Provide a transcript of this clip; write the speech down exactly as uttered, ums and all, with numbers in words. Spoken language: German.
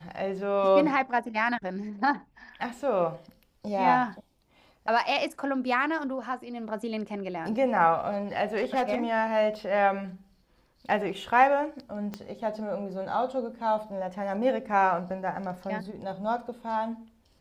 Ich Also, bin halb Brasilianerin. ach so, ja. Ja. Aber er ist Kolumbianer und du hast ihn in Brasilien kennengelernt. Genau, und also ich hatte Okay. mir halt, ähm, also ich schreibe und ich hatte mir irgendwie so ein Auto gekauft in Lateinamerika und bin da einmal von Ja. Süd nach Nord gefahren.